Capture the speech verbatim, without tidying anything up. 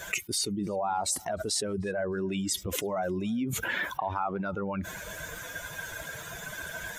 This will be the last episode that I release before I leave. I'll have another one